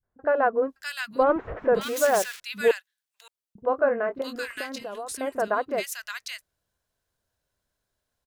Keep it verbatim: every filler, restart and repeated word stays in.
ताका लागून बॉम्ब सर्ती वेळार उपकरणाचें लुकसाण जावप हें सदांचें